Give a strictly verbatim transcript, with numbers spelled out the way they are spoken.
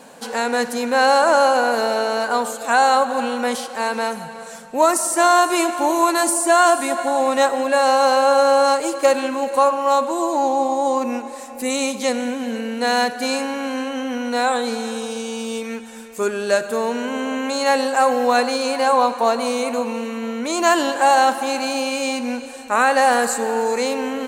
المشأمة ما أصحاب المشأمة والسابقون السابقون أولئك المقربون في جنات النعيم ثلة من الأولين وقليل من الآخرين على سور